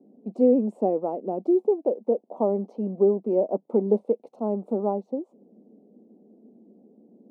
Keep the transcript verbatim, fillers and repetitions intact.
You're doing so right now. Do you think that, that quarantine will be a, a prolific time for writers?